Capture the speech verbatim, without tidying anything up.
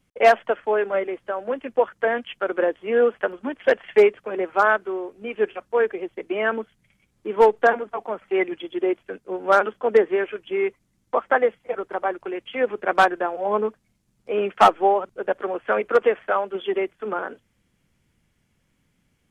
Esta foi uma eleição muito importante para o Brasil, estamos muito satisfeitos com o elevado nível de apoio que recebemos e voltamos ao Conselho de Direitos Humanos com o desejo de fortalecer o trabalho coletivo, o trabalho da ONU em favor da promoção e proteção dos direitos humanos.